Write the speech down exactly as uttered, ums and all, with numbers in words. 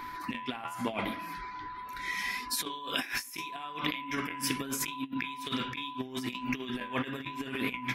the class body. So C out enter principal C in P, so the P goes into the whatever user will enter